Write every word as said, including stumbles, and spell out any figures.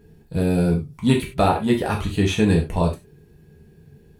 یک با... یک اپلیکیشن پاد